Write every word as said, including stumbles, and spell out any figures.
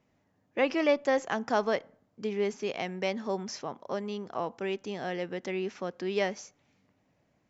regulators uncovered deficiency and banned Holmes from owning or operating a laboratory for two years